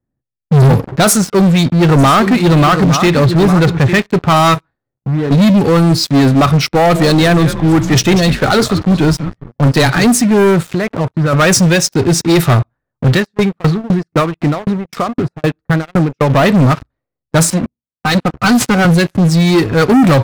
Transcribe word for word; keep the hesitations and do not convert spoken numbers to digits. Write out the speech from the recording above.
So, das ist irgendwie ihre Marke. Ihre Marke besteht aus, wir sind das perfekte Paar, wir lieben uns, wir machen Sport, wir ernähren uns gut, wir stehen eigentlich für alles, was gut ist. Und der einzige Fleck auf dieser weißen Weste ist Eva. Und deswegen versuchen sie es, glaube ich, genauso wie Trump es halt, keine Ahnung, mit Joe Biden macht, dass sie einfach alles daran setzen, sie äh, unglaubwürdig